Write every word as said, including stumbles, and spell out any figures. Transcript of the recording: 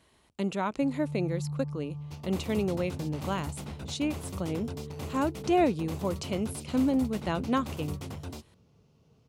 And dropping her fingers quickly and turning away from the glass, she exclaimed, "How dare you, Hortense, come in without knocking?"